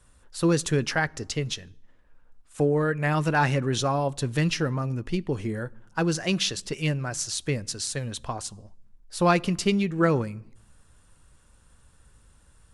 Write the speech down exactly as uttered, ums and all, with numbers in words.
so as to attract attention. For now that I had resolved to venture among the people here, I was anxious to end my suspense as soon as possible. So I continued rowing,